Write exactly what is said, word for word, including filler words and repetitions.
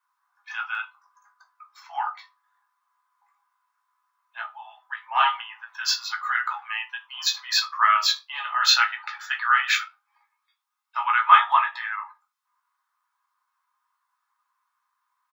pivot, fork. That will remind me that this is a critical mate that needs to be suppressed in our second configuration. Now what I might want to do